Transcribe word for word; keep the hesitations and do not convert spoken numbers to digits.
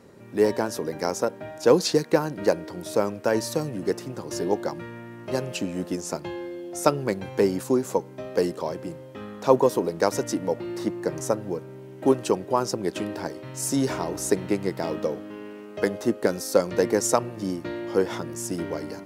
呢一間屬靈教室就好似一間人同上帝相遇嘅天堂小屋咁，因住遇見神，生命被恢復、被改變。透過屬靈教室節目貼近生活，觀眾關心嘅專題，思考聖經嘅教導，並貼近上帝嘅心意去行事為人。